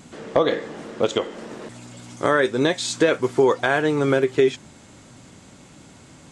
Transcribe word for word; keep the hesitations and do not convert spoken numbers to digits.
Okay, let's go. Alright, the next step before adding the medication